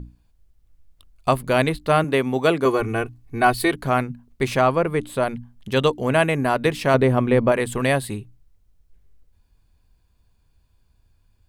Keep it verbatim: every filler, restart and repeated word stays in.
ਅਫ਼ਗ਼ਾਨਿਸਤਾਨ ਦੇ ਮੁਗ਼ਲ ਗਵਰਨਰ ਨਾਸਿਰ ਖ਼ਾਨ ਪਿਸ਼ਾਵਰ ਵਿੱਚ ਸਨ ਜਦੋਂ ਉਨ੍ਹਾਂ ਨੇ ਨਾਦਿਰ ਸ਼ਾਹ ਦੇ ਹਮਲੇ ਬਾਰੇ ਸੁਣਿਆ ਸੀ।